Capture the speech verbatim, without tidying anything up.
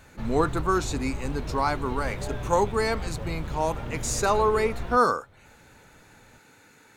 more diversity in the driver ranks. The program is being called Accelerate Her.